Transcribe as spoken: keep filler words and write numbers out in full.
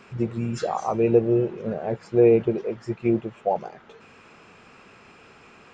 Degrees are available in an accelerated executive format.